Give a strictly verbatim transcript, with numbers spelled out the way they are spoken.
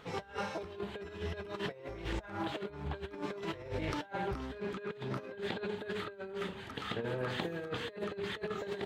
baby shark.